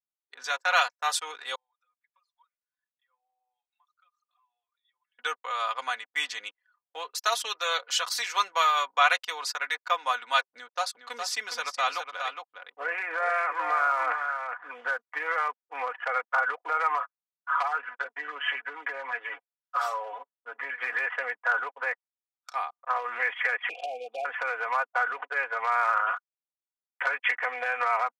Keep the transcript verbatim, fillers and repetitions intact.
زیاتره تاسو یو لیډر په هغه باندې پېژني، خو ستاسو د شخصي ژوند په باره کې ورسره ډېر کم معلومات نه وي. تاسو کومې سیمې سره تعلق لرئ؟ زه د دې سره تعلق لرم، خاص د دې اوسېدونکی یم او د دې ضلعې سره مې تعلق دی او له سیاسي خاورهدار سره زما تعلق دی. زما تره چې کوم دی نو هغه